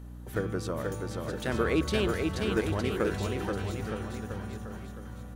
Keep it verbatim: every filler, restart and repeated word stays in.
Fair Bazaar, September eighteenth to the twenty-first.